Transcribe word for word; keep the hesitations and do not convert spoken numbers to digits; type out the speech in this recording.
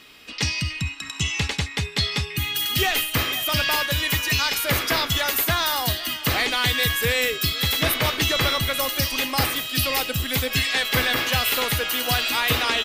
Yes, it's all about the Liberty Access Champion Sound. And I N T. Laisse-moi big up et représenter tous les massifs qui sont là depuis le début. F L M Jazz, c'est B one I N I.